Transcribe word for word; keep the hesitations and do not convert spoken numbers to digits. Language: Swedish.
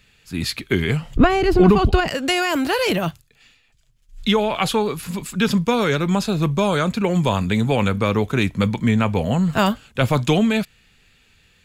Ö. Vad är det som och har då, fått dig att ändra dig då? Ja, alltså det som började, man säger så, början till omvandlingen var när jag började åka dit med mina barn. Ja. Därför att de är